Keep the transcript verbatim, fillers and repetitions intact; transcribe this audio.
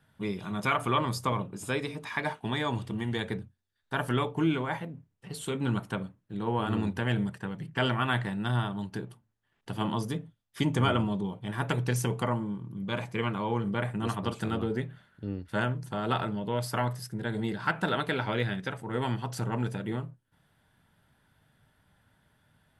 ايه، انا تعرف اللي هو انا مستغرب ازاي دي حته حاجه حكوميه ومهتمين بيها كده. تعرف اللي هو كل واحد تحسه ابن المكتبه، اللي هو انا امم. منتمي للمكتبه، بيتكلم عنها كانها منطقته. انت فاهم قصدي؟ في انتماء امم. للموضوع يعني. حتى كنت لسه بتكرم امبارح تقريبا او اول امبارح ان انا بسم الله ما حضرت شاء الندوه الله. دي. امم. فاهم؟ فلا الموضوع الصراحه مكتبه اسكندريه جميله، حتى الاماكن اللي حواليها يعني. تعرف قريبه من محطه الرمل تقريبا.